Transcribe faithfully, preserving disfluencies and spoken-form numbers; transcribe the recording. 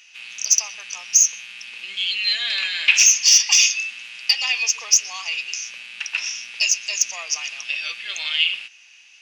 The stalker comes. Yes. And I'm, of course, lying. As, as far as I know. I hope you're lying.